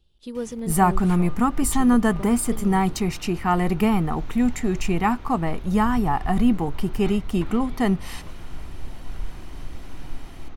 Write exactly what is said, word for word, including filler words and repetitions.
Zakonom je propisano da deset najčešćih alergena, uključujući rakove, jaja, ribu, kikiriki i gluten,